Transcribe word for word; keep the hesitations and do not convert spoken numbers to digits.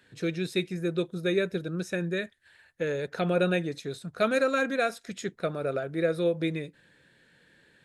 Çocuğu sekizde dokuzda yatırdın mı sen de e, kamerana geçiyorsun. Kameralar biraz küçük kameralar. Biraz o beni